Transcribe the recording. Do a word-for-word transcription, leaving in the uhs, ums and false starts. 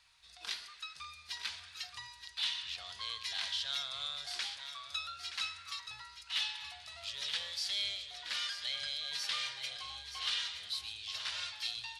J'en ai de la chance, je le sais, mais c'est mérité, je suis gentil.